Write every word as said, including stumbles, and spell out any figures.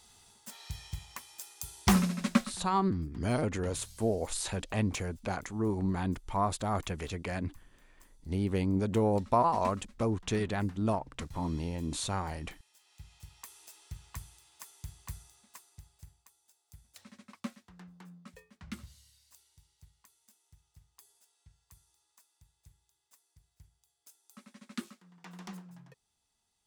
Some murderous force had entered that room and passed out of it again, leaving the door barred, bolted, and locked upon the inside.